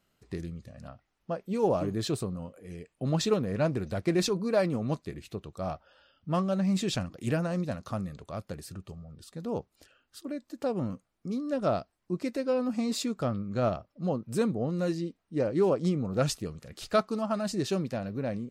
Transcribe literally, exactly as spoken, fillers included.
ってるみたいな。まあ、要はあれでしょ、その、えー、面白いの選んでるだけでしょぐらいに思ってる人とか、漫画の編集者なんかいらないみたいな観念とかあったりすると思うんですけど、それって多分、みんなが、受け手側の編集官が、もう全部同じ、いや、要はいいもの出してよみたいな、企画の話でしょみたいなぐらいに